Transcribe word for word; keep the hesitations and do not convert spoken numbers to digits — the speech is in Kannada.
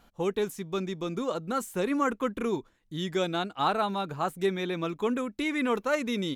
ಹೋಟೆಲ್ ಸಿಬ್ಬಂದಿ ಬಂದು ಅದ್ನ ಸರಿ ಮಾಡ್ಕೊಟ್ರು. ಈಗ ನಾನ್ ಆರಾಮಾಗ್ ಹಾಸ್ಗೆ ಮೇಲೆ ಮಲ್ಕೊಂಡು ಟಿವಿ ನೋಡ್ತಾ ಇದೀನಿ.